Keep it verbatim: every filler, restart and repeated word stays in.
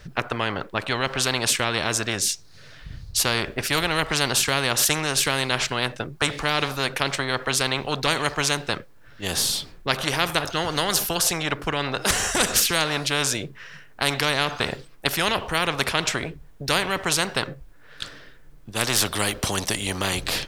at the moment. Like, you're representing Australia as it is. So if you're going to represent Australia, sing the Australian national anthem. Be proud of the country you're representing, or don't represent them. Yes. Like, you have that. No, no one's forcing you to put on the Australian jersey and go out there. If you're not proud of the country, don't represent them. That is a great point that you make.